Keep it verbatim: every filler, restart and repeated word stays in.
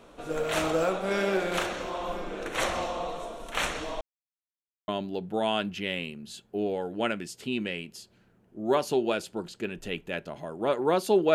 From LeBron James or one of his teammates, Russell Westbrook's going to take that to heart. Ru- Russell